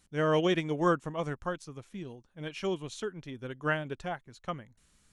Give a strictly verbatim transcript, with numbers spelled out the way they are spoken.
They are awaiting the word from other parts of the field, and it shows with certainty that a grand attack is coming.